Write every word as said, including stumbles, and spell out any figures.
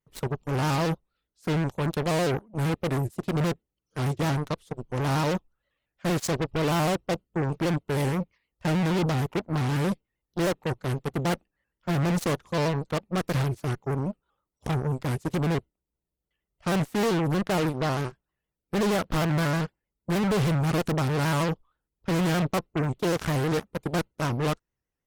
สปป.ลาวซึ่งควรจะเว้าในประเด็นสิทธิมนุษย์หลายอย่างกับสปป.ลาวให้สปป.ลาวปรับปรุงเปลี่ยนแปลงทางนโยบายกฎหมายและก็การปฏิบัติให้มันสอดคล้องกับมาตรฐานสากลขององค์การสิทธิมนุษย์ท่านฟิลยังกล่าวอีกว่าในระยะผ่านมายังได้เห็นรัฐบาลลาวพยายามปรับปรุงแก้ไขและปฏิบัติตามหลัก